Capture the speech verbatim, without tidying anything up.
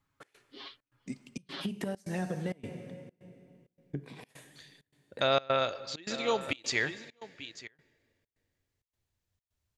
He doesn't have a name. Uh, so he's gonna go beats here. He's gonna go beats here.